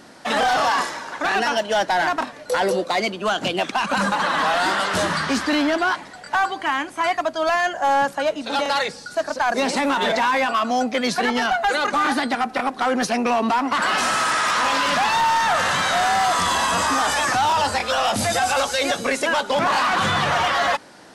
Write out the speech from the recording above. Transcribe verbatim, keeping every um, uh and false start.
Tanah nggak dijual tanah. Kenapa? Kalau mukanya dijual kayaknya Pak. Istrinya Pak? Ah bukan, saya kebetulan uh, saya ibu sekretaris. Sekretaris. Ya saya nggak percaya, nggak mungkin istrinya. Masa cakep-cakep kawin meseng gelombang? Kalau saya gelombang, ya kalau keinjak berisik mah tumpah.